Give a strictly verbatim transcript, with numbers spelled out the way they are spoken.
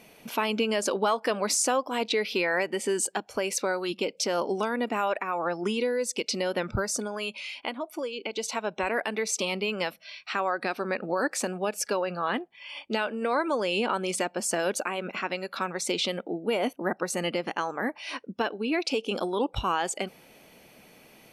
finding us, welcome. We're so glad you're here. This is a place where we get to learn about our leaders, get to know them personally, and hopefully just have a better understanding of how our government works and what's going on. Now, normally on these episodes, I'm having a conversation with Representative Elmer, but we are taking a little pause and